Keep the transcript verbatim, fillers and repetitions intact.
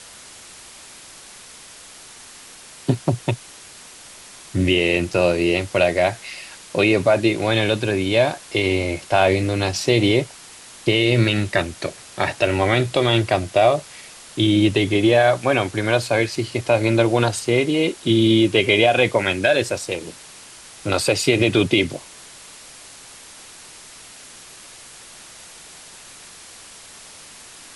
Bien, todo bien por acá. Oye, Pati, bueno, el otro día eh, estaba viendo una serie que me encantó. Hasta el momento me ha encantado. Y te quería, bueno, primero saber si es que estás viendo alguna serie y te quería recomendar esa serie. No sé si es de tu tipo.